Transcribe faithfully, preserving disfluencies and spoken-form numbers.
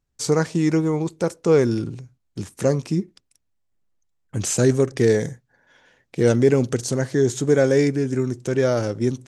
Personaje yo creo que me gusta harto el, el Frankie, el Cyborg, que, que también es un personaje súper alegre, tiene una historia bien